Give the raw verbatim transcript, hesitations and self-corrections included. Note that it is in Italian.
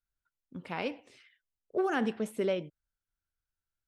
Okay? Una di queste leggi